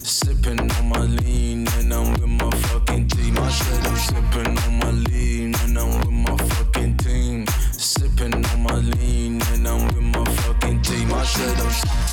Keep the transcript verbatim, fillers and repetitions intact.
Sipping on my lean and I'm with my fucking team. I said I'm sipping on my lean and I'm with my fucking team. Sipping on my lean and I'm with my fucking team. I said I'm